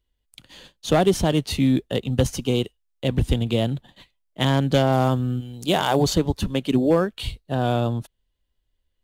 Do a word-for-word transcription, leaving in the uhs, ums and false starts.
So I decided to uh, investigate everything again, and um, yeah, I was able to make it work. Um,